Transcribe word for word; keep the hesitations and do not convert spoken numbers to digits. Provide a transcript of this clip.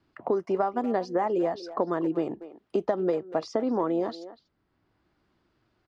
Cultivaven les dàlies com a aliment i també, per cerimònies,